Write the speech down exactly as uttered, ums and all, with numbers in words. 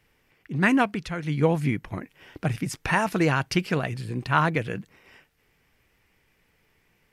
It may not be totally your viewpoint, but if it's powerfully articulated and targeted,